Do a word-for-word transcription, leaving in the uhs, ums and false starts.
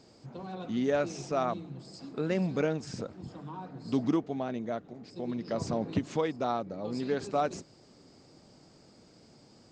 E essa lembrança do Grupo Maringá de Comunicação que foi dada à Universidade